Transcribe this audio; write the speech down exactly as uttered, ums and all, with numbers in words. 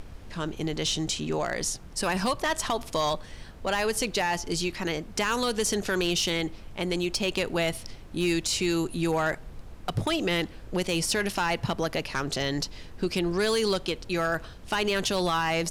come in addition to yours. So I hope that's helpful. What I would suggest is you kind of download this information and then you take it with you to your appointment with a certified public accountant who can really look at your financial lives